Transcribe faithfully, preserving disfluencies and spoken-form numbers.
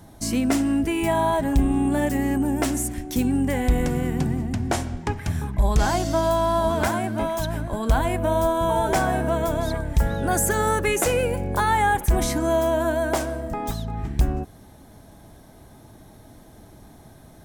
Şimdi yarınlarımız kimde? Olay var, olay var, olay var, olay var. Nasıl bizi ayartmışlar?